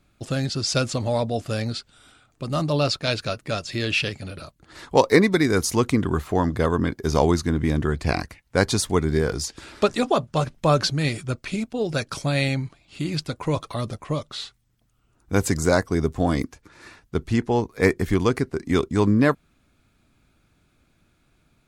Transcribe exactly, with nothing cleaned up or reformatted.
things, has said some horrible things, but nonetheless, guy's got guts. He is shaking it up. Well, anybody that's looking to reform government is always going to be under attack. That's just what it is. But you know what bug- bugs me? The people that claim he's the crook are the crooks. That's exactly the point. The people, if you look at the, you'll, you'll never